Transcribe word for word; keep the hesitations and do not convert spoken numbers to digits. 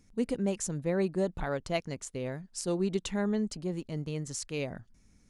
We could make some very good pyrotechnics there, so we determined to give the Indians a scare.